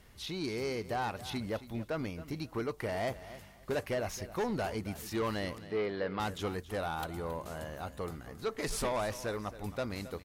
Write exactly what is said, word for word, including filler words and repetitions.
e darci gli appuntamenti di quello che è quella che è la seconda edizione del Maggio Letterario eh, a Tolmezzo, che so essere un appuntamento